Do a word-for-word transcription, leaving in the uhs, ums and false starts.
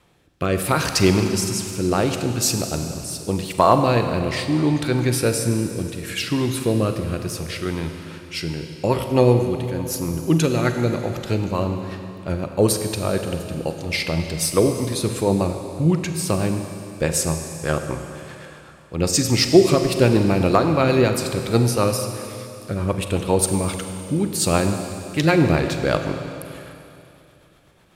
Bei Fachthemen ist es vielleicht ein bisschen anders. Und ich war mal in einer Schulung drin gesessen und die Schulungsfirma, die hatte so einen schönen, schönen Ordner, wo die ganzen Unterlagen dann auch drin waren, äh, ausgeteilt. Und auf dem Ordner stand der Slogan dieser Firma: Gut sein, besser werden. Und aus diesem Spruch habe ich dann in meiner Langeweile, als ich da drin saß, äh, habe ich dann draus gemacht: Gut sein, gelangweilt werden.